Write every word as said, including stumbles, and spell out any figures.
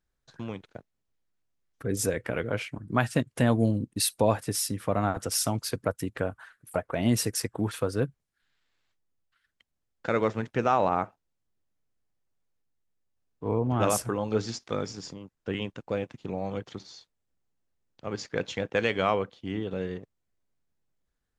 Muito, cara. Pois é, cara, eu gosto muito. Mas tem, tem algum esporte, assim, fora a natação, que você pratica com frequência, que você curte fazer? Cara, eu gosto muito de pedalar. Ô, Pedalar por massa. longas distâncias, assim, trinta, quarenta quilômetros. Uma bicicletinha até legal aqui, ela é